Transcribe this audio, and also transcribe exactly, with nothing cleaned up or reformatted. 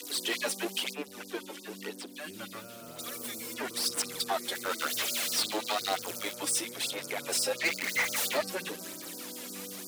This chick has been kicking the food, and it's been years since I talked to her. So uh, we will see what she's got to say.